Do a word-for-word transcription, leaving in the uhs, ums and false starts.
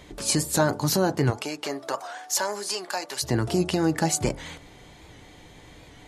出産・子育ての経験と産婦人科医としての経験を生かして